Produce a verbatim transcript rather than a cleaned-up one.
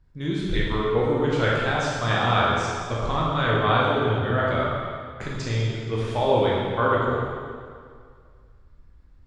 newspaper over which I cast my eyes upon my arrival in America contained the following article.